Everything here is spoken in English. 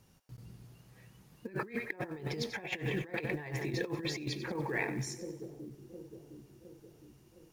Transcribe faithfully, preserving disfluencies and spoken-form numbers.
The Greek government is pressured to recognize these overseas programs.